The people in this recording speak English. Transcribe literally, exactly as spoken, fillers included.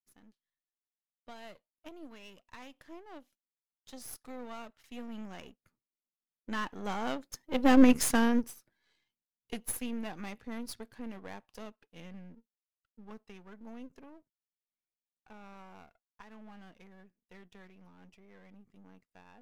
But anyway, I kind of just grew up feeling like not loved, if that makes sense. It seemed that my parents were kind of wrapped up in what they were going through. Uh, I don't want to air their dirty laundry or anything like that.